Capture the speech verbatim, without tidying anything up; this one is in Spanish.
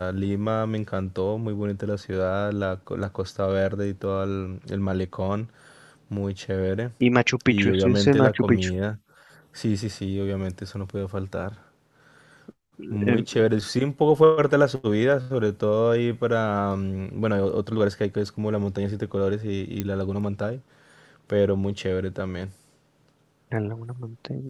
Lima me encantó, muy bonita la ciudad, la, co- la Costa Verde y todo el, el malecón, muy chévere. Y Machu Y Picchu, estuviste en obviamente la Machu Picchu. comida, sí, sí, sí, obviamente eso no puede faltar. Muy Eh, chévere, sí, un poco fuerte la subida, sobre todo ahí para, mm, bueno, hay otros lugares que hay que es como la montaña Siete Colores y, y la Laguna Mantay, pero muy chévere también. en la una montaña.